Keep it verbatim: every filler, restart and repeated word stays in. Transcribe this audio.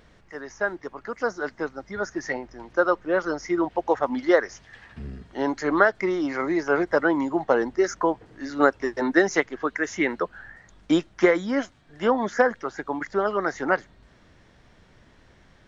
interesante, porque otras alternativas que se han intentado crear han sido un poco familiares. Entre Macri y Rodríguez Larreta no hay ningún parentesco, es una tendencia que fue creciendo y que ayer dio un salto, se convirtió en algo nacional.